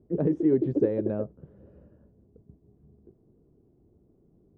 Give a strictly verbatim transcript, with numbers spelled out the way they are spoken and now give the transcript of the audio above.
I see what you're saying now.